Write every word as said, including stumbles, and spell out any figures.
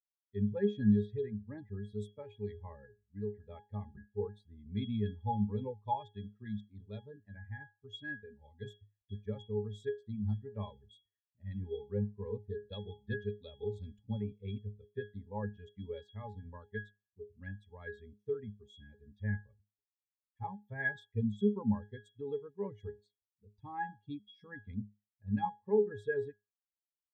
Inflation is hitting renters especially hard. Realtor dot com reports the median home rental cost increased eleven point five percent in August to just over sixteen hundred dollars. Annual rent growth hit double-digit levels in twenty-eight of the fifty largest U S housing markets, with rents rising thirty percent in Tampa. How fast can supermarkets deliver groceries? The time keeps shrinking, and now Kroger says it